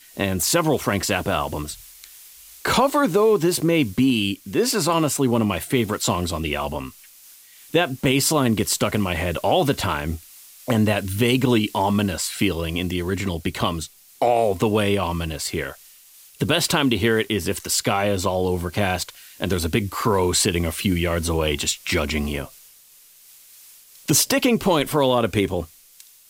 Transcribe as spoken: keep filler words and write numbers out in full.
and several Frank Zappa albums. Cover though this may be, this is honestly one of my favorite songs on the album. That bass line gets stuck in my head all the time, and that vaguely ominous feeling in the original becomes all the way ominous here. The best time to hear it is if the sky is all overcast and there's a big crow sitting a few yards away just judging you. The sticking point for a lot of people